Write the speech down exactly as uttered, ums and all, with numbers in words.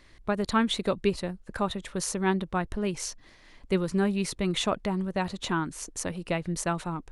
By the time she got better, the cottage was surrounded by police. There was no use being shot down without a chance, so he gave himself up.